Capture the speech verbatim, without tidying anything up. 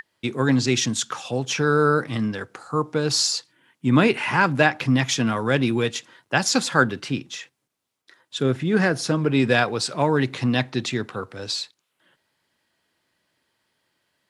the organization's culture and their purpose, you might have that connection already, which that stuff's hard to teach. So if you had somebody that was already connected to your purpose,